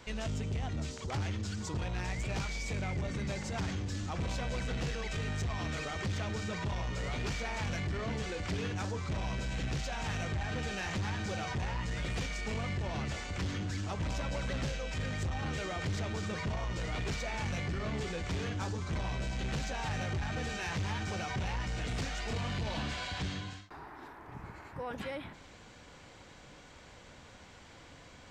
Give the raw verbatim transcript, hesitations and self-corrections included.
in her together, right? So when I asked her out, she said I wasn't that type. I wish I was a little bit taller, I wish I was a baller, I wish I had a girl who looked good, I would call her. Wish I had a rabbit in a hat with a bat and a six for a baller. I wish I was a little bit taller, I wish I was a baller, I wish I had a girl who looked good, I would call her. Wish I had a rabbit in a hat with a bat and a six for a baller. Go on, Jay.